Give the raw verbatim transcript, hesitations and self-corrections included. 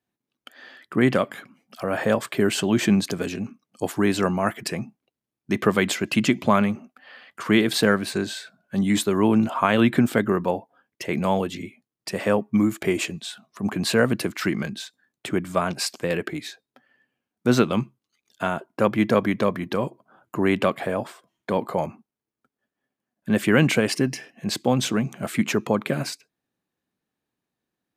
Greyduck are a healthcare solutions division of Razor Marketing. They provide strategic planning, creative services, and use their own highly configurable technology to help move patients from conservative treatments to advanced therapies. Visit them at w w w dot greyduck health dot com. And if you're interested in sponsoring a future podcast,